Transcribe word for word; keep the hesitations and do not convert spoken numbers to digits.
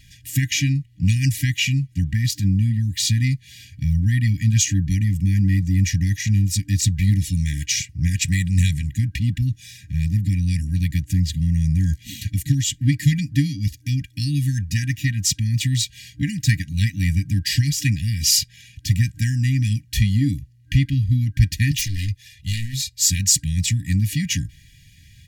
Fiction, nonfiction, they're based in New York City. A radio industry buddy of mine made the introduction, and it's a, it's a beautiful match. Match made in heaven. Good people. Uh, they've got a lot of really good things going on there. Of course, we couldn't do it without all of our dedicated sponsors. We don't take it lightly that they're trusting us to get their name out to you, people who would potentially use said sponsor in the future.